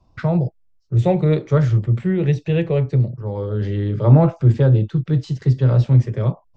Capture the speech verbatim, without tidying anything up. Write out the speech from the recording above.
chambre, je sens que, tu vois, je peux plus respirer correctement. Genre, euh, j'ai vraiment, je peux faire des toutes petites respirations, et cetera.